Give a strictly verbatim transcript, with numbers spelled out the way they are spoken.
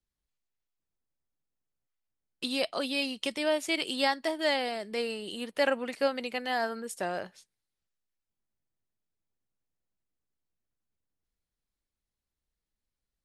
Y oye, ¿y qué te iba a decir? Y antes de, de irte a República Dominicana, ¿dónde estabas?